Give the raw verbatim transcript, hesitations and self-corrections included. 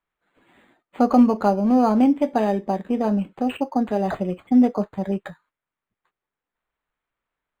Fue convocado nuevamente para el partido amistoso contra la selección de Costa Rica.